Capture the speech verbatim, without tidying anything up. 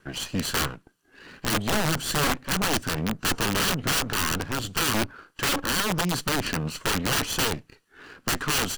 he said, and you have seen everything that the Lord your God has done to all these nations for your sake, because